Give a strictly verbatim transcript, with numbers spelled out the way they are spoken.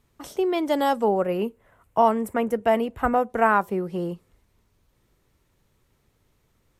Allu mynd yna fory, ond mae'n dibynnu pa mor braf yw hi.